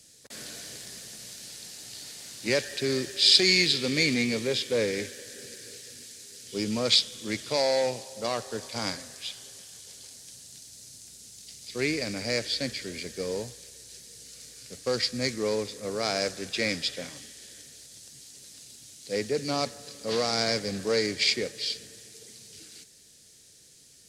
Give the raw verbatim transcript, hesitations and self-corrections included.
Yet to seize the meaning of this day, we must recall darker times. Three and a half centuries ago, the first Negroes arrived at Jamestown. They did not arrive in brave ships.